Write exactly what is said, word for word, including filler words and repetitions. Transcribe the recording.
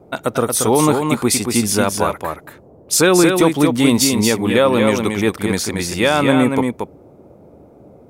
аттракционах и посетить зоопарк. Целый, Целый теплый день семья гуляла между клетками с обезьянами,